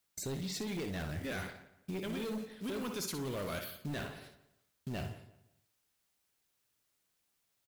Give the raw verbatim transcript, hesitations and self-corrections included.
So you so you're getting down there. Yeah. You, and we don't we don't want this to rule our life. No. No.